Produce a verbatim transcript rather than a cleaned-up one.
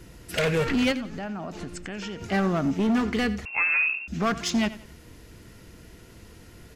I jednog dana otac kaže, evo vam vinograd, voćnjak,